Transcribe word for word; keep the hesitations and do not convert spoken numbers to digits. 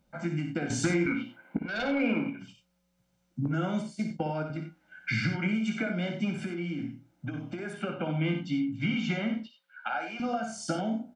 de terceiros não índios, não se pode juridicamente inferir do texto atualmente vigente a ilação